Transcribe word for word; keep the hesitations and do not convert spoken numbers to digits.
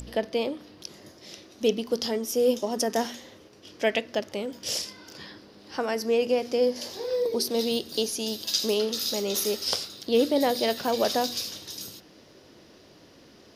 करते हैं, बेबी को ठंड से बहुत ज़्यादा प्रोटेक्ट करते हैं। हम अजमेर गए थे, उसमें भी एसी में मैंने इसे यही पहना के रखा हुआ था।